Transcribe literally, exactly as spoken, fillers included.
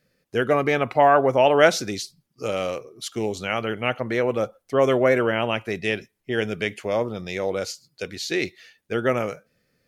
they're going to be on a par with all the rest of these uh, schools now. They're not going to be able to throw their weight around like they did here in the Big twelve and in the old S W C. They're going to